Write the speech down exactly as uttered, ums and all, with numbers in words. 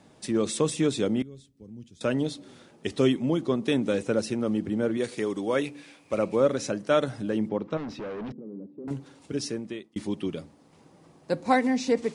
sido socios y amigos por muchos años. Estoy muy contenta de estar haciendo mi primer viaje a Uruguay para poder resaltar la importancia de nuestra relación presente y futura. The partnership